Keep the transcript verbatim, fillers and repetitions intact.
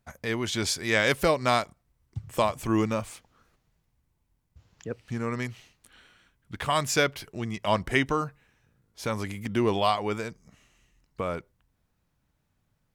it was just, yeah, it felt not thought through enough. Yep. You know what I mean? The concept, when you, on paper, sounds like you could do a lot with it, but